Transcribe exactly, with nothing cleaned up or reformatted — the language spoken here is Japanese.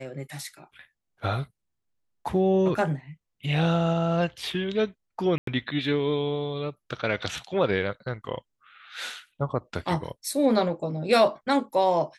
よね、確か。学わ校、かんない？いやー、中学校の陸上だったからか、そこまでな、なんか、なかった気あ、が。そうなのかな。いや、なんか、